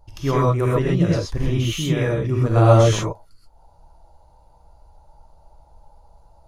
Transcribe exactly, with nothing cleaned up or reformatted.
Jag, jag veglias pri ŝia juvelaĵo.